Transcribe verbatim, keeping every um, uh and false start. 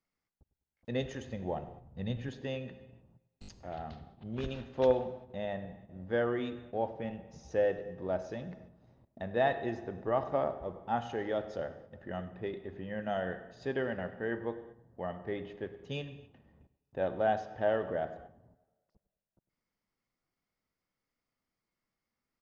an interesting one, an interesting, um, meaningful, and very often said blessing, and that is the bracha of Asher Yatzar. If you're on page, if you're in our siddur in our prayer book, we're on page fifteen. That last paragraph.